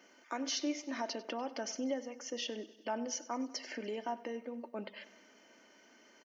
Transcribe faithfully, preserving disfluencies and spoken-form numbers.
Anschließend hat er dort das Niedersächsische Landesamt für Lehrerbildung und